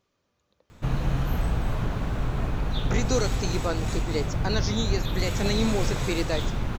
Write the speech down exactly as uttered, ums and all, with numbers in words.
Придурок ты ебанутый, блядь. Она же не ест, блядь, она не может передать.